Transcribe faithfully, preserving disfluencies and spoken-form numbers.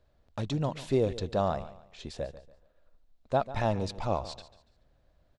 "I do not fear to die," she said. "That pang is past.